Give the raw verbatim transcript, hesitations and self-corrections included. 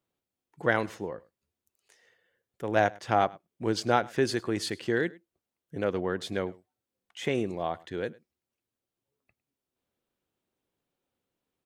ground floor. The laptop was not physically secured. In other words, no chain lock to it.